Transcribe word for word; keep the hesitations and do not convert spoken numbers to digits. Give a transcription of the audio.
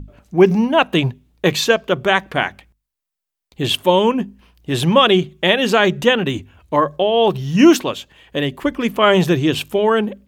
with nothing except a backpack. His phone, his money, and his identity are all useless, and he quickly finds that he is foreign